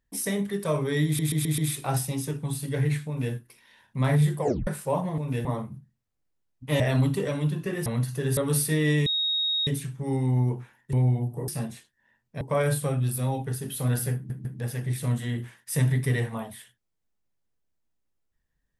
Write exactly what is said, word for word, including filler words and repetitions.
Sempre talvez a ciência consiga responder, mas de qualquer forma, responder, mano, é, é muito, é muito interessante, é muito interessante pra você, tipo, o interessante. É, qual é a sua visão ou percepção dessa, dessa questão de sempre querer mais?